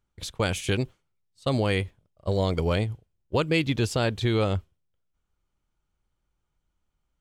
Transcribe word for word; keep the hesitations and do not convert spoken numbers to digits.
Next question, some way along the way, what made you decide to uh,